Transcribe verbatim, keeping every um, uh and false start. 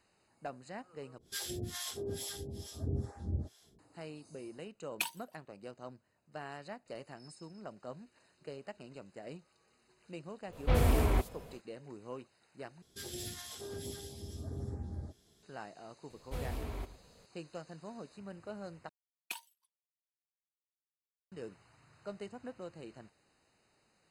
đọng rác gây ngập hay bị lấy trộm, mất an toàn giao thông và rác chảy thẳng xuống lòng cống gây tắc nghẽn dòng chảy. Miền hố ga Kiểu khắc phục triệt để mùi hôi, giảm lại ở khu vực hố ga. Hiện toàn thành phố Hồ Chí Minh có hơn tám đường. Công ty thoát nước đô thị thành